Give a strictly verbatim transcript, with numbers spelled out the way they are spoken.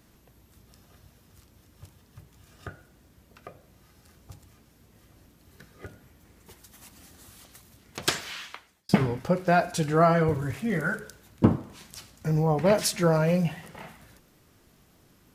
So we'll put that to dry over here, and while that's drying,